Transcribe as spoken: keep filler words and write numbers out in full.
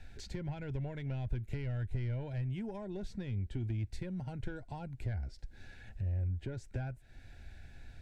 It's Tim Hunter, the Morning Mouth at K R K O, and you are listening to the Tim Hunter Oddcast. And just that